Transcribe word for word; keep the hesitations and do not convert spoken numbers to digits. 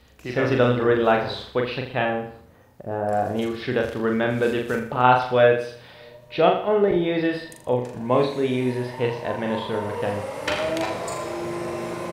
Keep Since he doesn't really like to switch account, uh, and he should have to remember different passwords, John only uses, or mostly uses, his administrator account.